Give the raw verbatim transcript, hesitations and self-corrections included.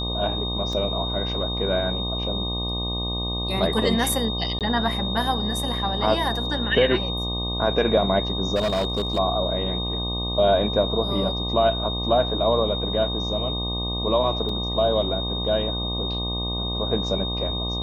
اهلك مثلا او حاجه شبه كده يعني عشان ما يعني كل الناس يكونش اللي اللي انا بحبها والنس اللي حواليا هتفضل معايا هتر... عادي. هترجع معاكي في الزمن او تطلع او ايا كان. فانت هتروحي اه. هتطلعي هتطلعي في الاول ولا ترجعي في الزمن؟ ولو هتطلعي ولا هترجعي هت... هتروحي لسنة كام مثلا؟